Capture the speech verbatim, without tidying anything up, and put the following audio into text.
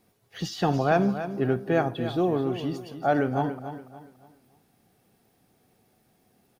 Christian Brehme est le père du zoologiste allemand